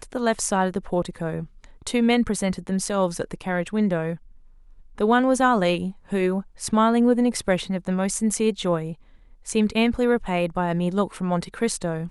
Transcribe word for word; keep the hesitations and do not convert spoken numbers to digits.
to the left side of the portico, two men presented themselves at the carriage window. The one was Ali, who, smiling with an expression of the most sincere joy, seemed amply repaid by a mere look from Monte Cristo.